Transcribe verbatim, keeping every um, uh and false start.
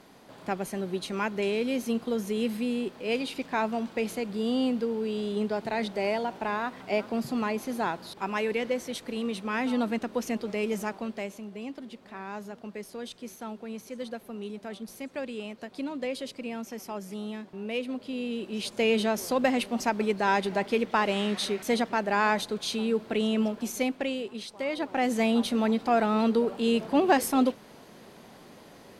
estava sendo vítima deles, inclusive eles ficavam perseguindo e indo atrás dela para é, consumar esses atos. A maioria desses crimes, mais de noventa por cento deles, acontecem dentro de casa, com pessoas que são conhecidas da família, então a gente sempre orienta que não deixe as crianças sozinhas, mesmo que esteja sob a responsabilidade daquele parente, seja padrasto, tio, primo, que sempre esteja presente, monitorando e conversando.